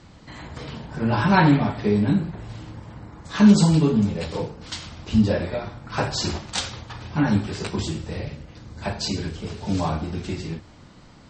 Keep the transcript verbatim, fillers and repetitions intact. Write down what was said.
그러나 하나님 앞에는 한 성도님이라도 빈자리가 같이 하나님께서 보실 때 같이 그렇게 공허하게 느껴질